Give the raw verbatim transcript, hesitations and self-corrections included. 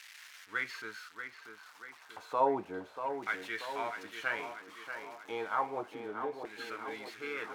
racist, racist, racist soldiers, soldiers are just off the chain. And I want you to listen to some of these headlines.